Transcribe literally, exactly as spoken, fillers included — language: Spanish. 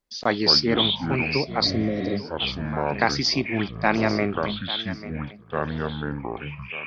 fallecieron junto a su madre, casi simultáneamente.